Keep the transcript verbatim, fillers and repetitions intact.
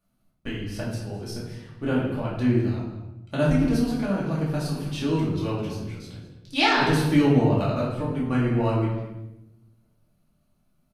be sensible. It's, we don't quite do that. And I think it is also kind of like a festival for children as well, which is interesting. Yeah. I just feel more like that. That's probably maybe why we